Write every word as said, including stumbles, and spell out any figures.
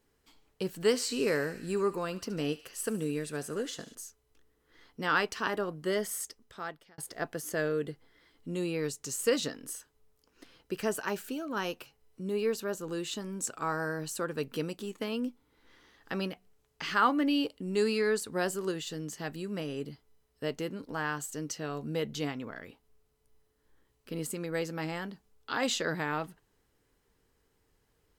if this year you were going to make some New Year's resolutions. Now, I titled this podcast episode New Year's Decisions because I feel like New Year's resolutions are sort of a gimmicky thing. I mean, how many New Year's resolutions have you made that didn't last until mid-January? Can you see me raising my hand? I sure have.